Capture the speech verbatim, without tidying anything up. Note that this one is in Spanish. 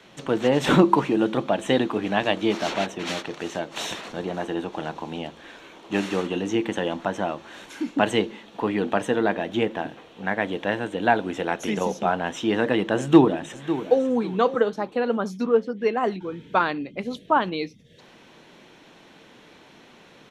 Después de eso cogió el otro parcero y cogió una galleta, parce, no, qué pesar, no deberían hacer eso con la comida. Yo, yo, yo les dije que se habían pasado. Parce, cogió el parcero la galleta, una galleta de esas del algo y se la tiró, sí, sí, sí. pan, así, esas galletas duras, duras. Uy, no, pero o sea, que era lo más duro de esos del algo, el pan, esos panes.